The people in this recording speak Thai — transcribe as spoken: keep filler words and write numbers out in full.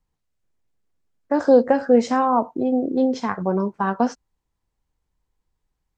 ก็คือก็คือชอบยิ่งยิ่งฉากบนท้องฟ้าก็